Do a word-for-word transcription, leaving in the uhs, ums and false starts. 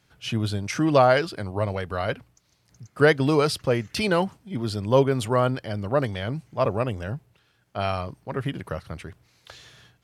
She was in True Lies and Runaway Bride. Greg Lewis played Tino. He was in Logan's Run and The Running Man. A lot of running there. Uh, wonder if he did cross country.